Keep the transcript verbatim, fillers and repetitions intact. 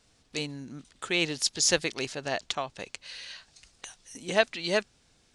been created specifically for that topic. You have to you have